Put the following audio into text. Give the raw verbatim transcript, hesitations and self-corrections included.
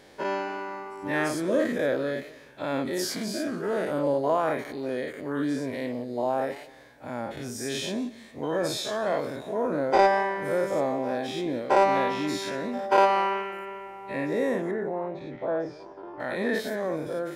Now, if you look at that lick, um, it's considered really a melodic lick. We're using a melodic uh, position. We're going to start out with a quarter note with um, that G note, that G string. And then we're going to place our index finger on the third